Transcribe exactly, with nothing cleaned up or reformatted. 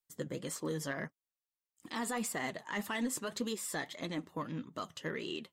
The Biggest Loser. As I said, I find this book to be such an important book to read.